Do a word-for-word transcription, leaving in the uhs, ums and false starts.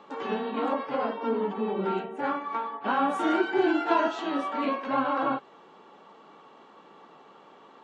Eu ca cu gurița, ca să cânta și strica.